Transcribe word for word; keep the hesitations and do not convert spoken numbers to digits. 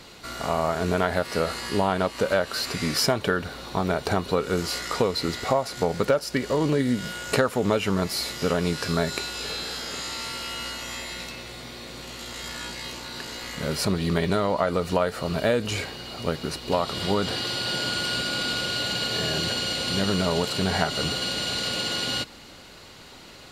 Uh, and then I have to line up the X to be centered on that template as close as possible. But that's the only careful measurements that I need to make. As some of you may know, I live life on the edge, like this block of wood, and you never know what's going to happen.